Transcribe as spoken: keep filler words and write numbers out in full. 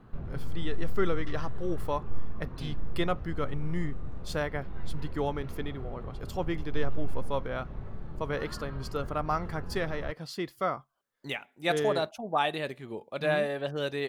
Fordi jeg, jeg føler virkelig, jeg har brug for, at de genopbygger en ny saga, som de gjorde med Infinity War, ikke også? Jeg tror virkelig, det er det, jeg har brug for, for at være, for at være ekstra investeret. For der er mange karakterer her, jeg ikke har set før. Ja, jeg øh, tror, der er to veje, det her det kan gå. Og der, mm. hvad hedder det,